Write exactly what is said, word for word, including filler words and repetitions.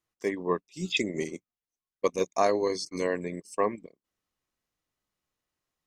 they were teaching me, but that I was learning from them.